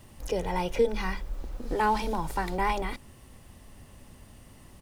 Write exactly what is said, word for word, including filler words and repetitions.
เกิดอะไรขึ้นคะเล่าให้หมอฟังได้นะ